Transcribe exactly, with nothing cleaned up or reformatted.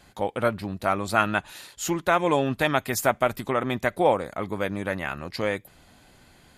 raggiunta a Losanna. Sul tavolo un tema che sta particolarmente a cuore al governo iraniano, cioè